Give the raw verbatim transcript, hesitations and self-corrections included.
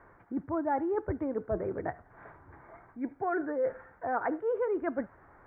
இப்போது அறியப்பட்டு இருப்பதை விட இப்பொழுது அங்கீகரிக்கப்பட்ட